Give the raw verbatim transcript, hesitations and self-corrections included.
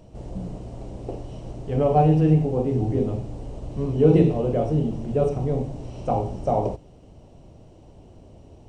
有没有发现最近 Google 地图变了？嗯，有点头的表示你比较常用找找